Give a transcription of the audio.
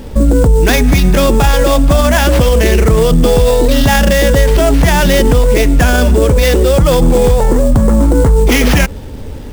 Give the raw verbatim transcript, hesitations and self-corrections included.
No hay filtro para los corazones rotos, las redes sociales nos están volviendo locos.